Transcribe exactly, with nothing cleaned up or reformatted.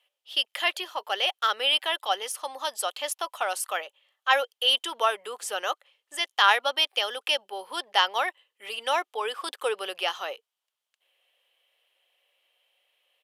শিক্ষাৰ্থীসকলে আমেৰিকাৰ কলেজসমূহত যথেষ্ট খৰচ কৰে আৰু এইটো বৰ দুখজনক যে তাৰ বাবে তেওঁলোকে বহুত ডাঙৰ ঋণৰ পৰিশোধ কৰিবলগীয়া হয়।